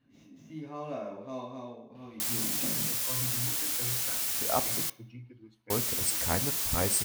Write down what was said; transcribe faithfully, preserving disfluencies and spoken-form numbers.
see see how lah, how how how it goes. Der Absicht heute ist keine Preise